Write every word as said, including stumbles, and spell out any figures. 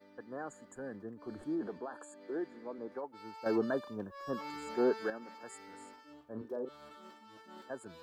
But now she turned and could hear the blacks urging on their dogs as they were making an attempt to skirt round the precipice and gain the chasm.